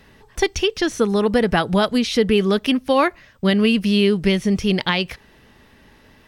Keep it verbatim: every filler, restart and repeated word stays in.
to teach us a little bit about what we should be looking for when we view Byzantine icons.